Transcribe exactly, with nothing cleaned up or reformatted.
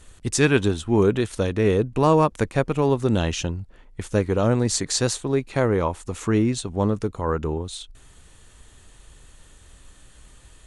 Its editors would, if they dared, blow up the capital of the nation if they could only successfully carry off the frieze of one of the corridors.